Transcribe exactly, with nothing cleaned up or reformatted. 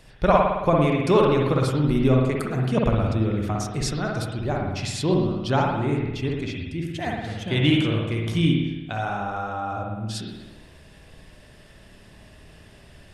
Però qua mi ritorni ancora su un video che anch'io ho parlato di OnlyFans e sono andato a studiare, ci sono già le ricerche scientifiche certo, certo, che dicono che chi uh,